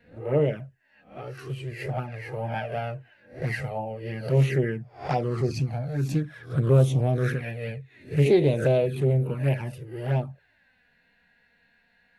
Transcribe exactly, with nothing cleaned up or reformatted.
五个人，呃，出去吃饭的时候买单的时候，也都是大多数情况，呃，经很多情况都是 A A， 就这一点在就跟国内还挺不一样。